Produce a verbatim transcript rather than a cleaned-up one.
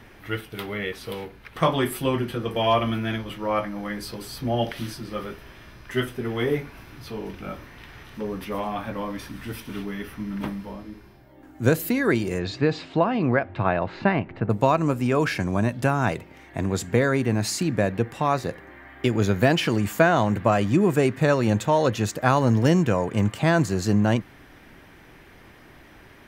drifted away. So probably floated to the bottom and then it was rotting away. So small pieces of it drifted away. So the lower jaw had obviously drifted away from the main body. The theory is this flying reptile sank to the bottom of the ocean when it died and was buried in a seabed deposit. It was eventually found by U of A paleontologist Alan Lindo in Kansas in nineteen